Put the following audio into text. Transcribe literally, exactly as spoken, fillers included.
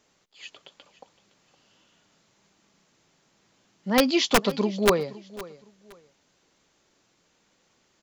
что-то другое. Найди что-то другое.